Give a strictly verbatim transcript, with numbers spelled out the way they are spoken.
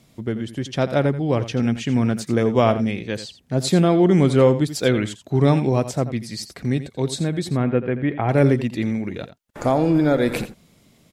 ჯგუფებისთვის ჩატარებულ არჩევნებში მონაწილეობა არ მიიღეს. ნაციონალური მოძრაობის წევრის გურამ ლაცაბიძის თქმით, ოცნების მანდატები არალეგიტიმურია. გამომდინარე